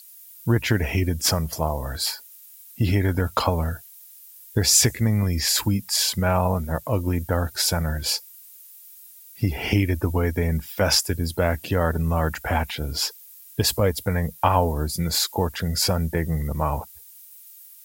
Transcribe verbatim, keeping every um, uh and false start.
Richard hated sunflowers. He hated their color, their sickeningly sweet smell, and their ugly dark centers. He hated the way they infested his backyard in large patches, despite spending hours in the scorching sun digging them out.